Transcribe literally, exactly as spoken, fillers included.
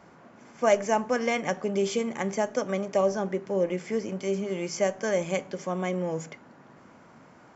for example land acquisition unsettled many thousands of people who refused intentionally to resettle and had to formally moved